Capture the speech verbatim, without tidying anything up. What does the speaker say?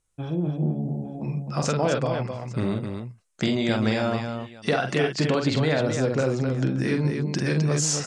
Aus der Erneuerbaren. Mhm. Weniger, mehr. Ja, der, der deutlich mehr. Das ist ja klar. Irgend, irgendwas